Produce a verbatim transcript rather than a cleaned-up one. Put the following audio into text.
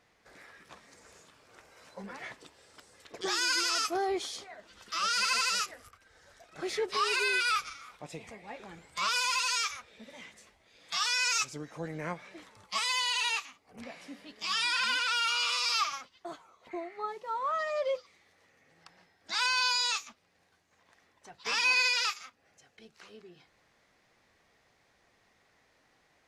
Oh my God. Push. Push your baby. I'll take it. It's a white one. Look at that. Is it recording now? You got two feet. Oh, oh my God. It's a big one. It's a big baby.